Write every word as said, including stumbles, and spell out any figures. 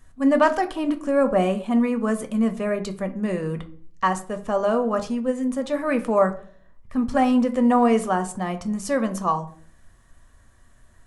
When the butler came to clear away, Henry was in a very different mood. Asked the fellow what he was in such a hurry for. Complained of the noise last night in the servants' hall.